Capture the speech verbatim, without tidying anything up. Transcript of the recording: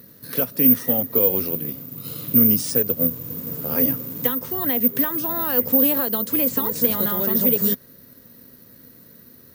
Clarté une fois encore aujourd'hui. Nous n'y céderons rien. D'un coup, on a vu plein de gens courir dans tous les sens et on a entendu les...